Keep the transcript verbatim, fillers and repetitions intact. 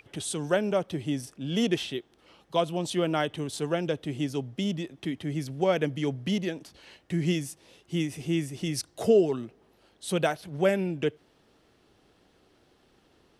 to surrender to his leadership. God wants you and I to surrender to his obedient, to, to his word and be obedient to his, his, his, his call, so that when the